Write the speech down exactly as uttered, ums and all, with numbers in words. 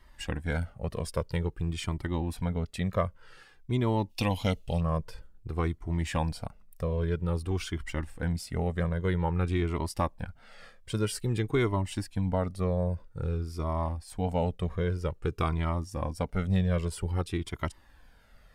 W przerwie od ostatniego pięćdziesiątego ósmego odcinka minęło trochę ponad dwa i pół miesiąca. To jedna z dłuższych przerw w emisji Ołowianego i mam nadzieję, że ostatnia. Przede wszystkim dziękuję Wam wszystkim bardzo za słowa otuchy, za pytania, za zapewnienia, że słuchacie i czekacie.